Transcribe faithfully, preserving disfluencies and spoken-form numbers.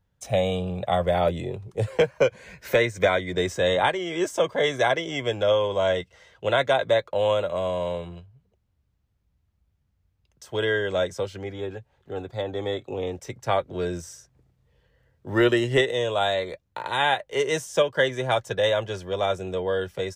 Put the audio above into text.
maintain our value, face value, they say. I didn't, it's so crazy. I didn't even know, like, when I got back on, um, Twitter, like social media during the pandemic, when TikTok was really hitting, like, I, it, it's so crazy how today I'm just realizing the word face